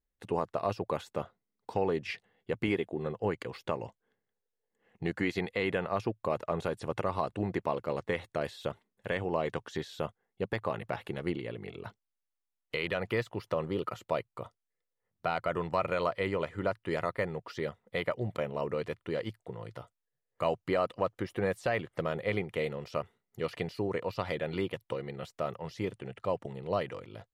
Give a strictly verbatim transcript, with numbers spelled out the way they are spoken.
tuhatta asukasta, college ja piirikunnan oikeustalo. Nykyisin Eidan asukkaat ansaitsevat rahaa tuntipalkalla tehtaissa, rehulaitoksissa ja pekaanipähkinäviljelmillä. Eidan keskusta on vilkas paikka. Pääkadun varrella ei ole hylättyjä rakennuksia eikä umpeenlaudoitettuja ikkunoita. Kauppiaat ovat pystyneet säilyttämään elinkeinonsa, joskin suuri osa heidän liiketoiminnastaan on siirtynyt kaupungin laidoille.